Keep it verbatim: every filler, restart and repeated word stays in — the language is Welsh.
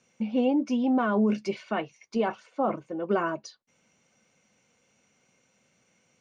Hen dŷ mawr diffaith, diarffordd yn y wlad.